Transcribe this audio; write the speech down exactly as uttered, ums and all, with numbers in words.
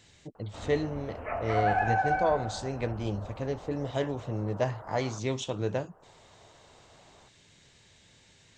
الفيلم آه الاتنين طبعا ممثلين جامدين، فكان الفيلم حلو في ان ده عايز يوصل لده.